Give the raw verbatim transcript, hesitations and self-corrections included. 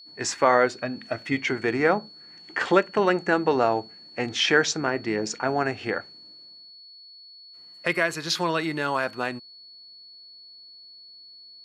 as far as an, a future video, click the link down below and share some ideas. I want to hear. Hey guys, I just want to let you know I have my